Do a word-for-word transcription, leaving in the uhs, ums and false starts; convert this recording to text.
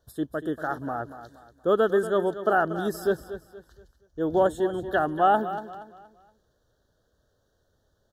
passei para Camargo. Toda vez que eu vou pra missa, eu gosto de ir no Camargo.